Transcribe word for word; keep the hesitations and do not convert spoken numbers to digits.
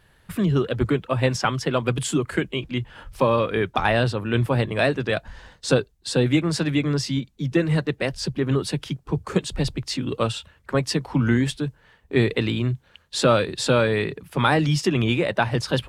offentlighed er begyndt at have en samtale om, hvad betyder køn egentlig for øh, bias og lønforhandlinger og alt det der. Så, så i virkeligheden så er det virkelig at sige, at i den her debat, så bliver vi nødt til at kigge på kønsperspektivet også. Kommer ikke til at kunne løse det øh, alene. Så, så øh, for mig er ligestilling ikke, at der er halvtreds